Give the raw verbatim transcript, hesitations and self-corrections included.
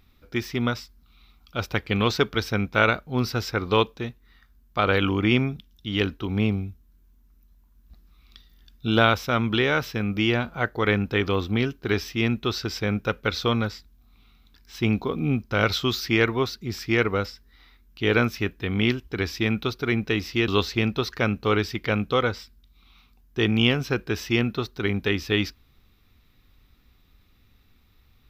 hasta que no se presentara un sacerdote para el Urim y el Tumim. La asamblea ascendía a cuarenta y dos mil trescientas sesenta personas, sin contar sus siervos y siervas, que eran siete mil trescientos treinta y siete, doscientos cantores y cantoras. Tenían setecientos treinta y seis